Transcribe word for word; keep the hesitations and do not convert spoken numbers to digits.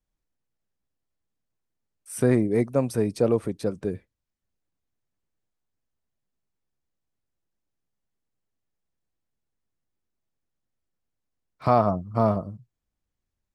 सही, एकदम सही, चलो फिर चलते। हाँ हाँ हाँ हाँ।